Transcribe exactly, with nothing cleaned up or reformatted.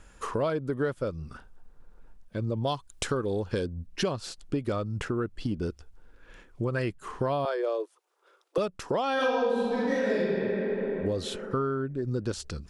cried the Gryphon, and the Mock Turtle had just begun to repeat it when a cry of "The trial's beginning!" was heard in the distance.